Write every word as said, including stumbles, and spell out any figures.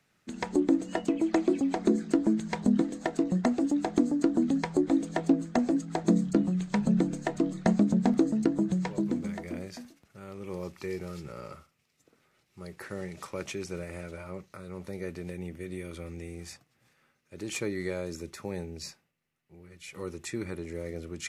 Update on uh, my current clutches that I have out. I don't think I did any videos on these. I did show you guys the twins, which or the two-headed dragons, which